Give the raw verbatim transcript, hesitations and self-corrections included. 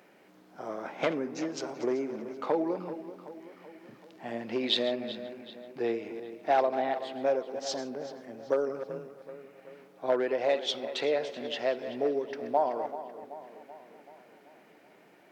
uh, hemorrhages, I believe, in the colon. And he's in the Alamance Medical Center in Burlington. Already had some tests and is having more tomorrow.